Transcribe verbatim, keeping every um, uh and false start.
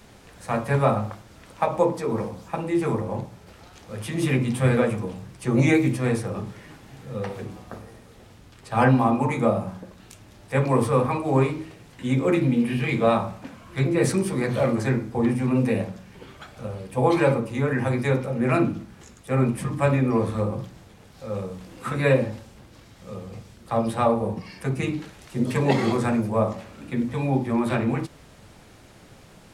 사태가 합법적으로, 합리적으로 진실에 기초해가지고 정의에 기초해서 어, 잘 마무리가 됨으로써 한국의 이 어린 민주주의가 굉장히 성숙했다는 것을 보여주는데 어, 조금이라도 기여를 하게 되었다면 저는 출판인으로서 어, 크게 어, 감사하고 특히 김평우 변호사님과 김평우 변호사님을